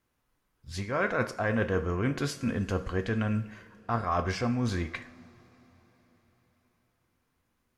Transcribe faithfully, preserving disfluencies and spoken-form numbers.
Sie galt als eine der berühmtesten Interpretinnen arabischer Musik.